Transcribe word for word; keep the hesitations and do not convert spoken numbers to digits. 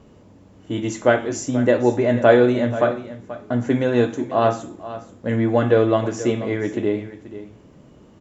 He described a scene that will be entirely unfamiliar to us when we wander along the same area today.